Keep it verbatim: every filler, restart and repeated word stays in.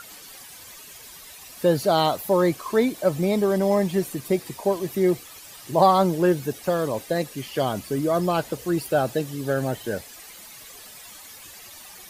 It says, uh, for a crate of mandarin oranges to take to court with you, long live the turtle. Thank you, Sean. So you unlocked the freestyle. Thank you very much, there.